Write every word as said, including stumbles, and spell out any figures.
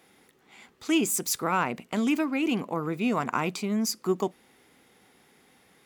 Please subscribe and leave a rating or review on iTunes, Google